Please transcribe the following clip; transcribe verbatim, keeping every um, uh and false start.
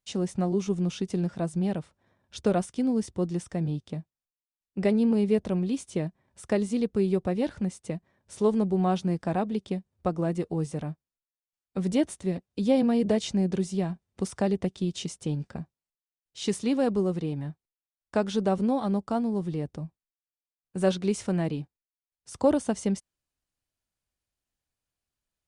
таращилась на лужу внушительных размеров, что раскинулась подле скамейки. Гонимые ветром листья скользили по ее поверхности, словно бумажные кораблики по глади озера. В детстве я и мои дачные друзья пускали такие частенько. Счастливое было время. Как же давно оно кануло в лету. Зажглись фонари. Скоро совсем